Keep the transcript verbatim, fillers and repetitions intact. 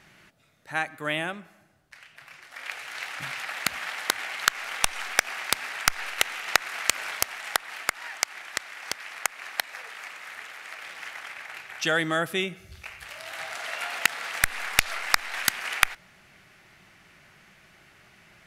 Pat Graham. Jerry Murphy.